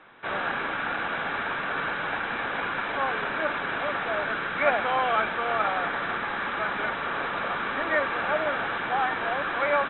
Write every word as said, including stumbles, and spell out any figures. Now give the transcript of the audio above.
I saw, I saw, uh, right there. Here is another line, though, way over